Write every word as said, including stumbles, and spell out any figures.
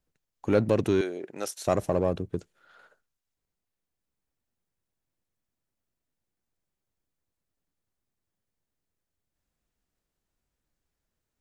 كليات برضو الناس تتعرف على بعض وكده.